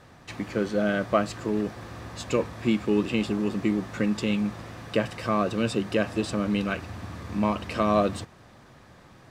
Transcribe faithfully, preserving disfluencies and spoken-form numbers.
because uh, Bicycle stopped people, they changed the rules on people printing G A F cards. And when I say G A F this time I mean like marked cards.